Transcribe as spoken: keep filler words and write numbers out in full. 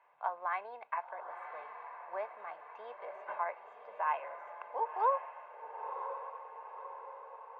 aligning effortlessly with my deepest heart's desires. Woo woo!